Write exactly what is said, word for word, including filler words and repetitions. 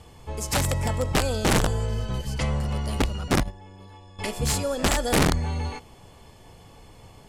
It's just a couple things. Just a couple things on my brain. If it's you and other.